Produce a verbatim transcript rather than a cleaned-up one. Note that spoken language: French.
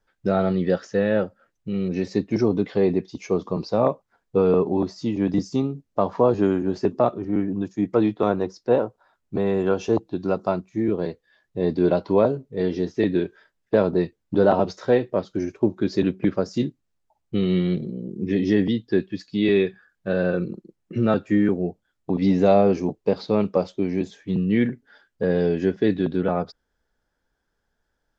d'un anniversaire. Hmm, J'essaie toujours de créer des petites choses comme ça. Euh, aussi, je dessine. Parfois, je, je sais pas, je ne suis pas du tout un expert, mais j'achète de la peinture et, et de la toile et j'essaie de faire des, de l'art abstrait parce que je trouve que c'est le plus facile. Hmm, j'ai- J'évite tout ce qui est euh, nature ou, ou visage ou personne parce que je suis nul. Euh, je fais de, de l'art